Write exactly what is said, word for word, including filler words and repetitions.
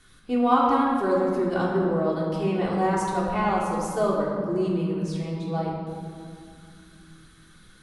He walked on further through the underworld and came at last to a palace of silver, gleaming in the strange light.